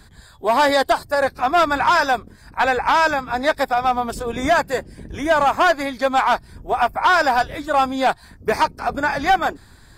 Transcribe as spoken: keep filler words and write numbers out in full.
وهي تحترق أمام العالم. على العالم أن يقف أمام مسؤولياته ليرى هذه الجماعة وأفعالها الإجرامية بحق أبناء اليمن.